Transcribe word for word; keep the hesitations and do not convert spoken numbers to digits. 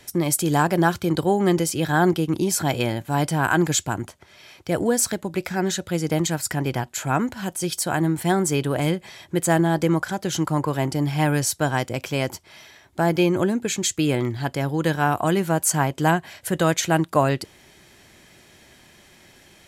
ist die Lage nach den Drohungen des Iran gegen Israel weiter angespannt. Der U S-republikanische Präsidentschaftskandidat Trump hat sich zu einem Fernsehduell mit seiner demokratischen Konkurrentin Harris bereit erklärt. Bei den Olympischen Spielen hat der Ruderer Oliver Zeitler für Deutschland Gold